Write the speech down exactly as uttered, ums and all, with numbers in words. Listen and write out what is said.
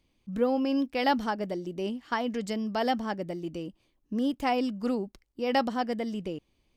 Bromine ಕೆಳಭಾಗದಲ್ಲಿದೆ, hydrogen ಬಲಭಾಗದಲ್ಲಿದೆ, methyl group ಎಡಭಾಗದಲ್ಲಿದೆ.